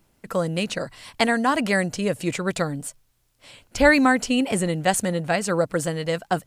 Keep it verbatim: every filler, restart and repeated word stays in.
in nature and are not a guarantee of future returns. Terry Martin is an investment advisor representative of